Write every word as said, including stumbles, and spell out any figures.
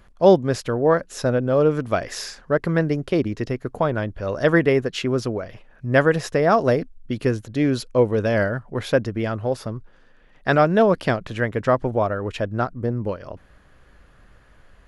Old Mister Worrett sent a note of advice, recommending Katie to take a quinine pill every day that she was away, never to stay out late, because the dews over there were said to be unwholesome, and on no account to drink a drop of water which had not been boiled.